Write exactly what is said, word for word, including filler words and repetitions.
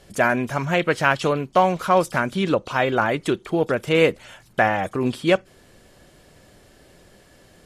จันทำให้ประชาชนต้องเข้าสถานที่หลบภัยหลายจุดทั่วประเทศแต่กรุงเคียฟ